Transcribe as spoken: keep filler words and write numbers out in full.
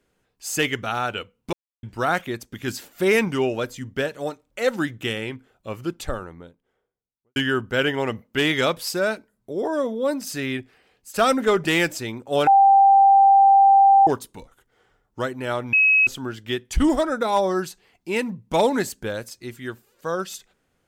Say goodbye to brackets because FanDuel lets you bet on every game of the tournament. Whether you're betting on a big upset or a one seed, it's time to go dancing on Sportsbook. Right now, customers get two hundred dollars in bonus bets if your first